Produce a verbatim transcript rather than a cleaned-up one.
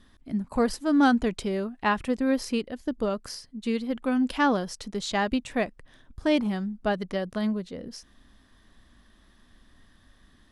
In the course of a month or two after the receipt of the books, Jude had grown callous to the shabby trick played him by the dead languages.